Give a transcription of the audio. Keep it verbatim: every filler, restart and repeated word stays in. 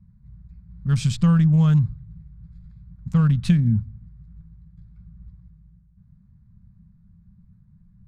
verses thirty-one, thirty-two.